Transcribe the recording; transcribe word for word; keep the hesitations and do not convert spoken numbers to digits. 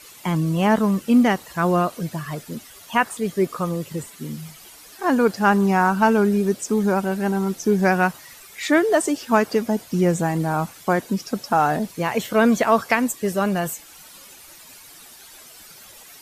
Ernährung in der Trauer unterhalten. Herzlich willkommen, Christine. Hallo Tanja, hallo liebe Zuhörerinnen und Zuhörer. Schön, dass ich heute bei dir sein darf. Freut mich total. Ja, ich freue mich auch ganz besonders.